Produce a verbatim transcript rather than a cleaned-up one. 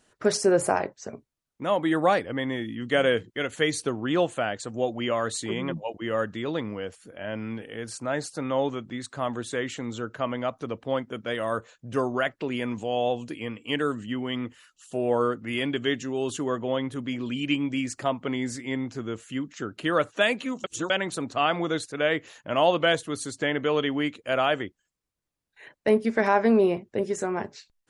pushed to the side. So no, but you're right. I mean, you've got to got to face the real facts of what we are seeing mm-hmm. and what we are dealing with. And it's nice to know that these conversations are coming up to the point that they are directly involved in interviewing for the individuals who are going to be leading these companies into the future. Kira, thank you for spending some time with us today, and all the best with Sustainability Week at Ivey. Thank you for having me. Thank you so much.